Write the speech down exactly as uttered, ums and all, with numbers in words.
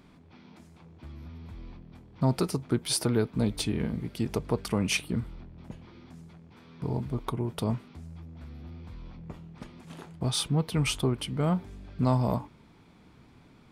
А вот этот бы пистолет найти, какие-то патрончики. Было бы круто. Посмотрим, что у тебя. Нога.